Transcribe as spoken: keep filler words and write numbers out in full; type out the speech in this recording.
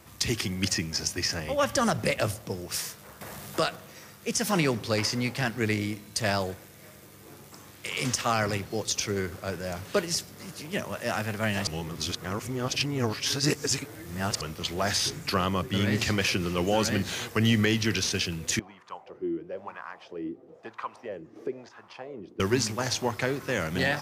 taking meetings, as they say? Oh, I've done a bit of both. But it's a funny old place, and you can't really tell entirely what's true out there. But it's, you know, I've had a very nice moment. There's less drama being commissioned than there was when, when you made your decision to leave Doctor Who, and then when it actually did come to the end, things had changed. There is less work out there. I mean, yeah.